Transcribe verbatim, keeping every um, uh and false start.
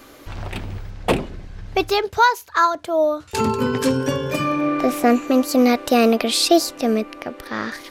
Mit dem Postauto. Das Sandmännchen hat dir eine Geschichte mitgebracht.